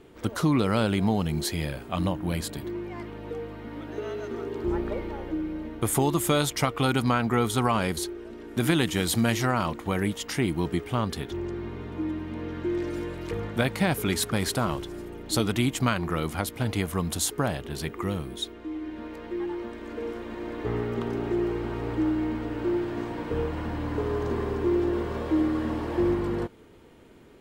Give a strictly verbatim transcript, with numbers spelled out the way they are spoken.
The cooler early mornings here are not wasted. Before the first truckload of mangroves arrives, the villagers measure out where each tree will be planted. They're carefully spaced out so that each mangrove has plenty of room to spread as it grows.